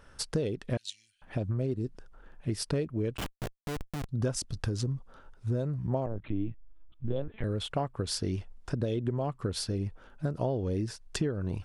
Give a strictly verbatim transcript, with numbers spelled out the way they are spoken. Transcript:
state as you have made it, a state which despotism, then monarchy, then aristocracy, today democracy, and always tyranny.